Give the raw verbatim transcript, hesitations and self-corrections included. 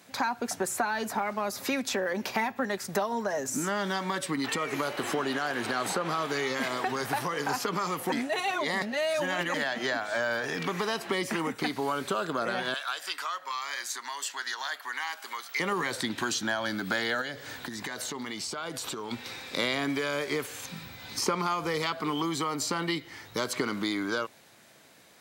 Topics besides Harbaugh's future and Kaepernick's dullness. No, not much when you talk about the forty-niners. Now, somehow they, uh, with the, somehow the forty-niners. No, yeah, no. Yeah, yeah. Uh, but, but that's basically what people want to talk about. Yeah. I, I think Harbaugh is the most, whether you like or not, the most interesting personality in the Bay Area because he's got so many sides to him. And uh, if somehow they happen to lose on Sunday, that's going to be... That